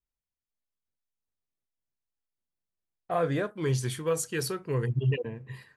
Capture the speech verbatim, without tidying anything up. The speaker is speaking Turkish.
Abi yapma işte şu baskıya sokma beni.